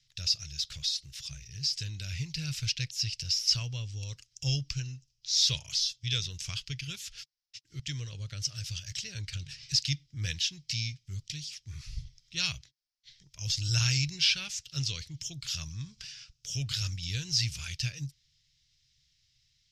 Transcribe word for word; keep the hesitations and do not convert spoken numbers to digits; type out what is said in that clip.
dass alles kostenfrei ist, denn dahinter versteckt sich das Zauberwort Open Source. Wieder so ein Fachbegriff, den man aber ganz einfach erklären kann. Es gibt Menschen, die wirklich, ja, aus Leidenschaft an solchen Programmen programmieren, sie weiterentwickeln